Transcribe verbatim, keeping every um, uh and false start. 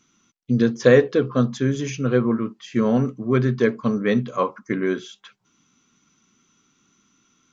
In der Zeit der Französischen Revolution wurde der Konvent aufgelöst.